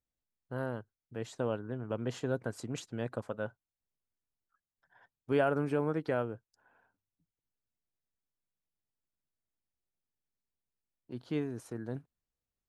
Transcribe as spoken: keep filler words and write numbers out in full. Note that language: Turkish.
Ha, beşte vardı değil mi? Ben beşi zaten silmiştim ya kafada. Bu yardımcı olmadı ki abi. ikiyi de sildin.